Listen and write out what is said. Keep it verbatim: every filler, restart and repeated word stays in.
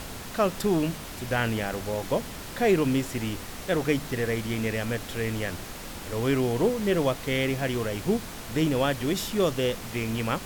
Khartoum, Sudan ya rũgongo, Cairo, Misiri, na rũgaitĩrĩra iria-inĩ rĩa Mediterranean. Rũĩ rũrũ nĩ rwa kerĩ harĩ ũraihu thĩinĩ wa njũĩ ciothe thĩ ng'ima